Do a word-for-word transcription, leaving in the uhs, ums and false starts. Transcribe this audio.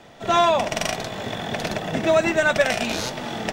Itu wali dan apa lagi?